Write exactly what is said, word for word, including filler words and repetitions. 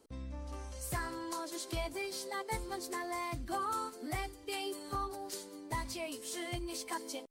Sam możesz kiedyś nadepnąć na Lego. Lepiej pomóż tacie i przynieś kapcie.